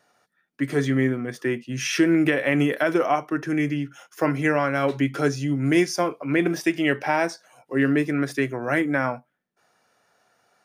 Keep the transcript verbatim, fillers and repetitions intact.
because you made a mistake. You shouldn't get any other opportunity from here on out because you made some made a mistake in your past, or you're making a mistake right now.